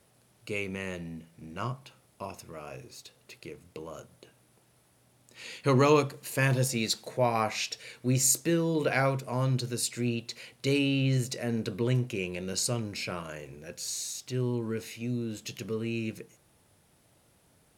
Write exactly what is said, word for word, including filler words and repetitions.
Gay men not authorized to give blood. Heroic fantasies quashed, we spilled out onto the street, dazed and blinking in the sunshine that still refused to believe